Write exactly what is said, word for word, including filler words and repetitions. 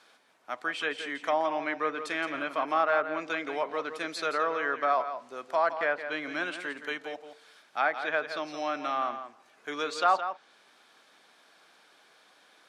I appreciate you calling on me, Brother Tim, and if I might add one thing to what Brother Tim said earlier about the podcast being a ministry to people, I actually had someone um, who lives south